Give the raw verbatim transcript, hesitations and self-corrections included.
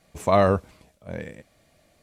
fire. Uh,